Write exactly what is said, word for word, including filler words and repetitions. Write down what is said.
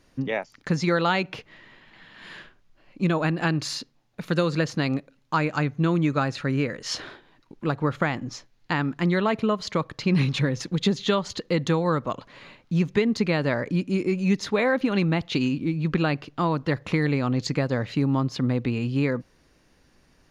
Yes. Because you're like, you know, and, and for those listening, I, I've known you guys for years. Like, we're friends. Um, and you're like love-struck teenagers, which is just adorable. You've been together. You, you, you'd swear if you only met you, you'd be like, oh, they're clearly only together a few months or maybe a year.